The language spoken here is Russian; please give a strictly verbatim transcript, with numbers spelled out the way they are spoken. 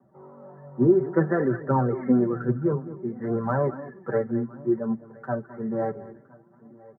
Ей сказали, что он еще не выходил и занимается правителем канцелярии.